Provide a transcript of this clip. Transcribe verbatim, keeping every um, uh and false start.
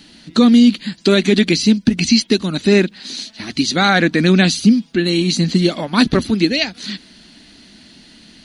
cómic, todo aquello que siempre quisiste conocer, atisbar o tener una simple y sencilla o más profunda idea.